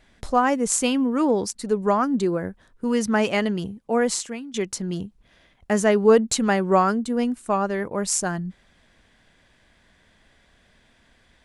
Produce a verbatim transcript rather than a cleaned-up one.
apply the same rules to the wrongdoer who is my enemy or a stranger to me, as I would to my wrongdoing father or son.